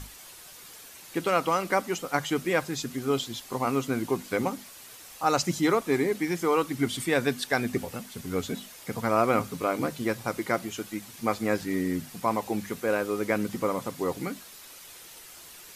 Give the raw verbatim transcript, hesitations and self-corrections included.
Και τώρα το αν κάποιος αξιοποιεί αυτές τις επιδόσεις προφανώς είναι δικό του θέμα, αλλά στη χειρότερη, επειδή θεωρώ ότι η πλειοψηφία δεν τις κάνει τίποτα σε επιδόσεις και το καταλαβαίνω αυτό το πράγμα, και γιατί θα πει κάποιος ότι μας νοιάζει που πάμε ακόμη πιο πέρα εδώ, δεν κάνουμε τίποτα με αυτά που έχουμε.